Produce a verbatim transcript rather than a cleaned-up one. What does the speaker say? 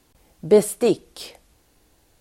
Bestick.